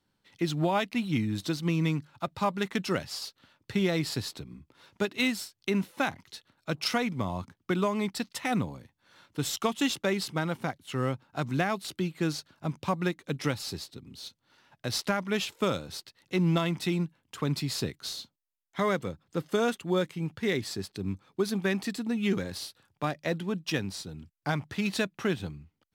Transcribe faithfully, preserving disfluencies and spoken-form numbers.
is widely used as meaning a public address, P A system, but is, in fact, a trademark belonging to Tannoy, the Scottish-based manufacturer of loudspeakers and public address systems, established first in nineteen twenty-six. However, the first working P A system was invented in the U S by Edward Jensen and Peter Pridham